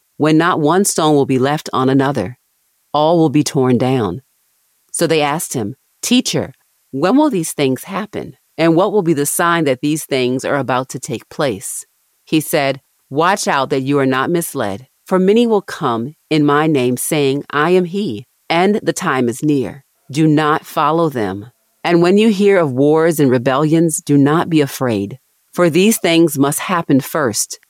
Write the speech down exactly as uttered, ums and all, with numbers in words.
when not one stone will be left on another. All will be torn down." So they asked him, "Teacher, when will these things happen? And what will be the sign that these things are about to take place?" He said, "Watch out that you are not misled, for many will come in my name saying, 'I am he,' and the time is near. Do not follow them. And when you hear of wars and rebellions, do not be afraid, for these things must happen first,